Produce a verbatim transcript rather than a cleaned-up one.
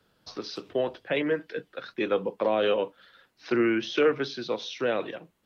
the support payment اختي بقرايو through Services Australia.